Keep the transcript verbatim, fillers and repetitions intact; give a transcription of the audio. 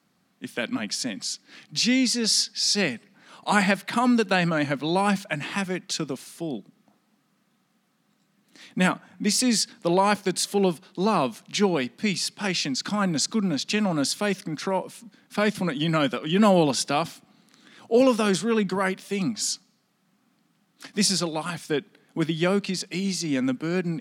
if that makes sense. Jesus said, I have come that they may have life and have it to the full. Now, this is the life that's full of love, joy, peace, patience, kindness, goodness, gentleness, faith, control, faithfulness. You know that. You know all the stuff. All of those really great things. This is a life that where the yoke is easy and the burden